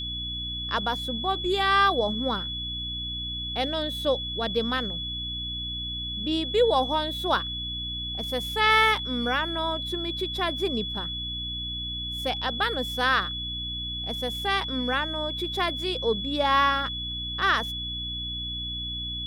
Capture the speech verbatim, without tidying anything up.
Abasobɔ biara wɔ ho a, ɛno nso wɔde ma no. Biribi wɔ hɔ nso a, ɛsɛ sɛ mmara no tumi twitwa gye nnipa. Sɛ ɛba no saa a, ɛsɛ sɛ mmara no twitwa gye obiara a